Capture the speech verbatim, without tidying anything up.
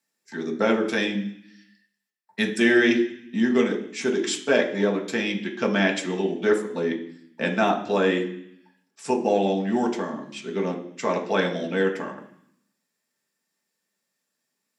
If you're the better team, in theory, you're going to should expect the other team to come at you a little differently and not play football on your terms. They're going to try to play them on their terms.